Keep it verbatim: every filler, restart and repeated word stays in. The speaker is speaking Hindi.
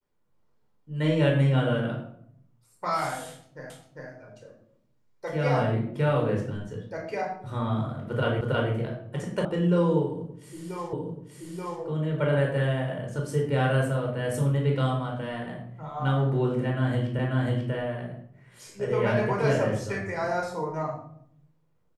नहीं यार, नहीं याद आ रहा। फाइव। छह छह था छह। क्या तकिया। भाई, क्या होगा इसका आंसर? तकिया। हाँ, बता दे बता दे, क्या? अच्छा, तक पिल्लो। पिल्लो। पिल्लो। कोने में पड़ा रहता है, सबसे प्यारा सा होता है, सोने पे काम आता है। ना वो हाँ, बोलता है, ना हिलता है, ना हिलता है। इसलिए अरे तो यार, मैंने बोला तकिया था इसका सबसे आंसर। प्यारा सोना।